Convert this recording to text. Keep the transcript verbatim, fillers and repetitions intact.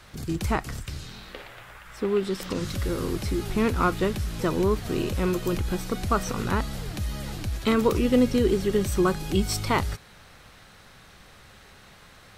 the text. So we're just going to go to parent object double oh three, and we're going to press the plus on that. And what you're going to do is you're going to select each text